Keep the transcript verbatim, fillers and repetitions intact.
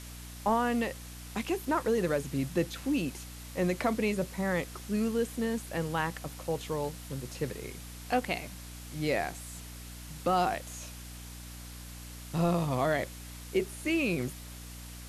On, I guess not really the recipe, the tweet, and the company's apparent cluelessness and lack of cultural sensitivity. Okay. Yes. But, oh, all right. It seems